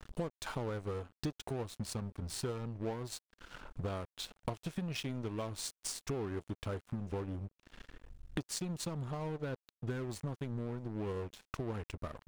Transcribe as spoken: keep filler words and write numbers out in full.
What, however, did cause me some concern was that, after finishing the last story of the Typhoon volume, it seemed somehow that there was nothing more in the world to write about.